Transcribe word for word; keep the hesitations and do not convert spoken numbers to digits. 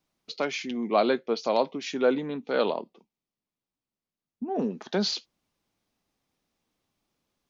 ăsta și îl aleg pe ăsta altul și îl elimin pe el altul. Nu, putem